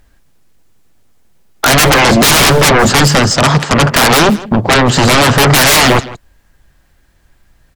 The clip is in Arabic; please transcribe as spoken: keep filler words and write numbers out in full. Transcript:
انا بالنسبه لي افضل مسلسل الصراحه اتفرجت عليه وكل مسلسل اتفرجت عليه